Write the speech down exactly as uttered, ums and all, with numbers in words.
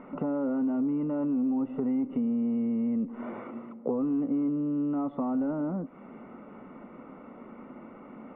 كان من المشركين قل إن صلاة